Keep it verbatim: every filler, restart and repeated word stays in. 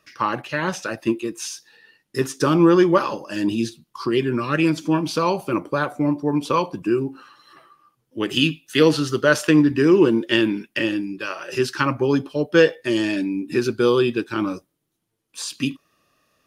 podcast. I think it's it's done really well, and he's created an audience for himself and a platform for himself to do what he feels is the best thing to do, and and and uh, his kind of bully pulpit and his ability to kind of speak